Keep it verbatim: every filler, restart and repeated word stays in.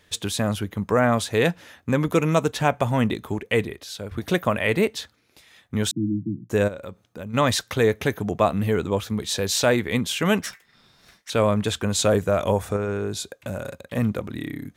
List of sounds we can browse here. And then we've got another tab behind it called Edit. So if we click on Edit, and you'll see the, a, a nice clear clickable button here at the bottom which says Save Instrument. So I'm just going to save that off as uh, N W